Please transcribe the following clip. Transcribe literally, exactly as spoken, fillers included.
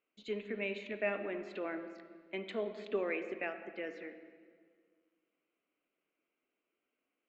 information about windstorms, and told stories about the desert.